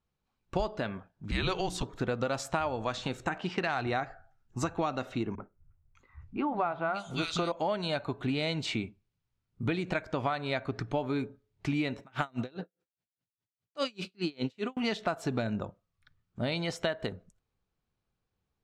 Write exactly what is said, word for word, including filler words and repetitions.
Potem wiele osób, które dorastało właśnie w takich realiach, zakłada firmy. I uważa, że skoro oni jako klienci byli traktowani jako typowy klient na handel, to ich klienci również tacy będą. No i niestety